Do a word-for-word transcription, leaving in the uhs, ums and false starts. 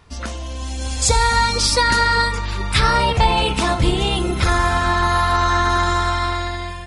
真上台北调频台。